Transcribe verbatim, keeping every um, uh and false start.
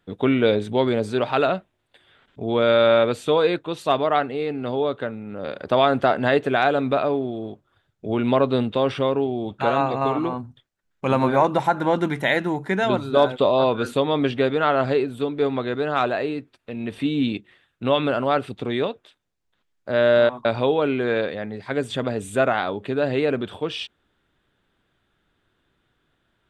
كل اسبوع بينزلوا حلقة. وبس هو ايه القصة عبارة عن ايه؟ ان هو كان طبعا انت نهاية العالم بقى و... والمرض انتشر اه والكلام ده اه كله. اه. ولما بيعضوا حد برضه بيتعادوا وكده ولا وبالظبط اه، بس بيبقى- هما مش جايبينها على هيئة زومبي، هما جايبينها على هيئة ان في نوع من انواع الفطريات. آه اه هو اللي يعني حاجة شبه الزرع او كده، هي اللي بتخش